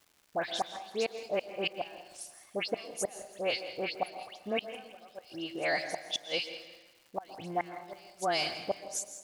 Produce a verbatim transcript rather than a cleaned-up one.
It, it, it does. Which means that it, it like, makes it a little bit easier, essentially. Like nowadays, when there's